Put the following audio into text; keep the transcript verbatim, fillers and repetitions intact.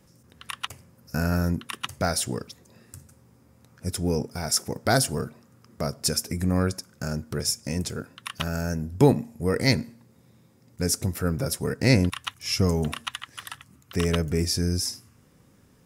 and password. It will ask for password, but just ignore it and press enter. And boom, we're in. Let's confirm that we're in. Show databases.